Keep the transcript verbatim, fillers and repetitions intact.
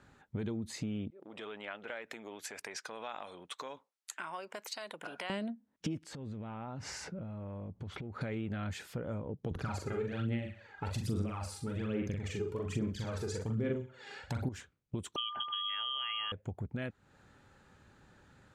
vedoucí udělení underwritingu Lucie Stejskalová. Ahoj, Lucko. Ahoj, Petře, dobrý den. Ti, co z vás uh, poslouchají náš uh, podcast pravidelně a ti, co z vás nedělají, tak ještě doporučím, přihlaste se k odběru, tak už Lucku, pokud ne,